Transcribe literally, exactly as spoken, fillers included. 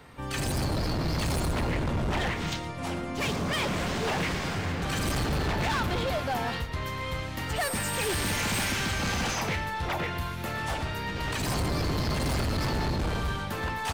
Take this! Come hither! Temptation!